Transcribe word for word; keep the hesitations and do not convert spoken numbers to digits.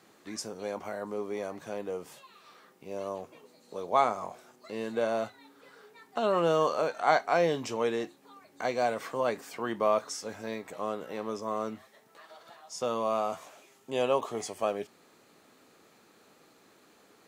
decent vampire movie, I'm kind of, you know, like, wow. And, uh, I don't know, I, I enjoyed it. I got it for like three bucks, I think, on Amazon. So, uh, you know, don't crucify me.